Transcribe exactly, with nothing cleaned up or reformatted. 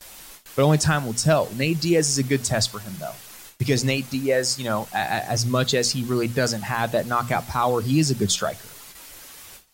but only time will tell. Nate Diaz is a good test for him, though, because Nate Diaz, you know, a- as much as he really doesn't have that knockout power, he is a good striker.